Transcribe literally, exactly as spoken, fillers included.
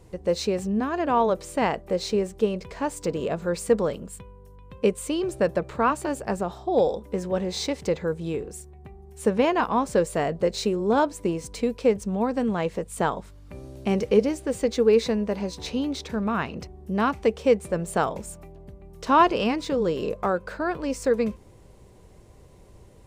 that she is not at all upset that she has gained custody of her siblings. It seems that the process as a whole is what has shifted her views. Savannah also said that she loves these two kids more than life itself, and it is the situation that has changed her mind, not the kids themselves. Todd and Julie are currently serving